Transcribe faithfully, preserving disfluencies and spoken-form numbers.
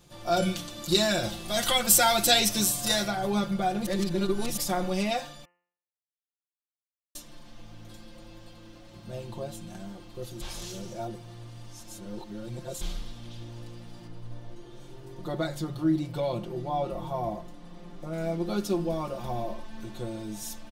Um, yeah, but I can't have a sour taste because, yeah, that will happen bad. Let me tell you the little boys, next time we're here. Main quest now. So we're in this. We'll go back to a greedy god or wild at heart. Uh, we'll go to wild at heart because